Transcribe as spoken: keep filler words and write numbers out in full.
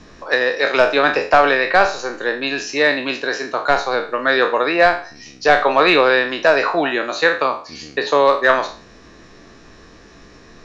eh, relativamente estable de casos, entre mil cien y mil trescientos casos de promedio por día, ya como digo, de mitad de julio, ¿no es cierto? Eso, digamos,